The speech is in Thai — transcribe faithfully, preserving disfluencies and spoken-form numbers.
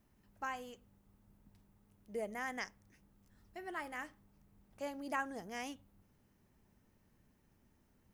ไปเดือนหน้าน่ะไม่เป็นไรนะแกยังมีดาวเหนือไง